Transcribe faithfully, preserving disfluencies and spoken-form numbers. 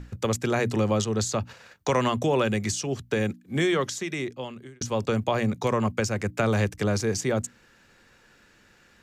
valitettavasti lähitulevaisuudessa koronaan kuolleidenkin suhteen. New York City on Yhdysvaltojen pahin koronapesäke tällä hetkellä ja se sijaitsee